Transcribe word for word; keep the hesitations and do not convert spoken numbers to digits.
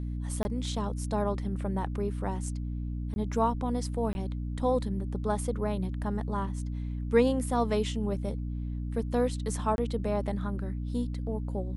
A sudden shout startled him from that brief rest, and a drop on his forehead told him that the blessed rain had come at last, bringing salvation with it, for thirst is harder to bear than hunger, heat, or cold.